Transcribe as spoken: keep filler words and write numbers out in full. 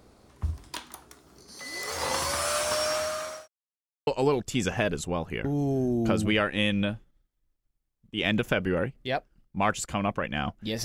A little tease ahead as well here. Because we are in the end of February. Yep. March is coming up right now. Yes.